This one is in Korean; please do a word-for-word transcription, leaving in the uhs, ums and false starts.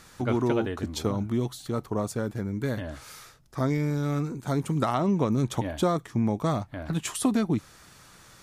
북으로 그렇죠. 무역 수지가 돌아서야 되는데 예. 당연 당연히 좀 나은 거는 적자 예. 규모가 예. 아주 축소되고 있.